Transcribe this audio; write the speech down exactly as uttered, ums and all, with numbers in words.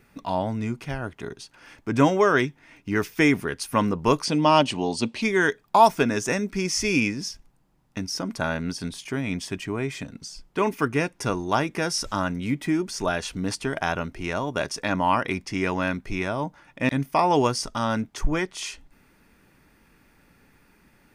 all new characters. But don't worry, your favorites from the books and modules appear often as N P Cs and sometimes in strange situations. Don't forget to like us on YouTube slash Mister Atom P L, that's M R A T O M P L, and follow us on Twitch